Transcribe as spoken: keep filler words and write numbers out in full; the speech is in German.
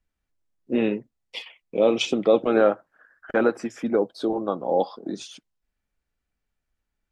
Mhm. Ja, das stimmt. Da hat man ja relativ viele Optionen dann auch. Ich